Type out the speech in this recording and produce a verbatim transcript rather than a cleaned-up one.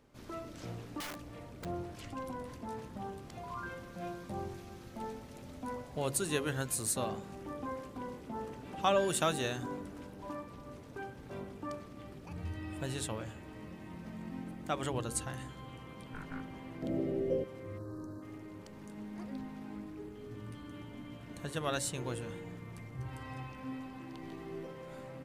我自己也变成紫色。Hello， 小姐。分析守卫，那不是我的菜。他先把他吸引过去。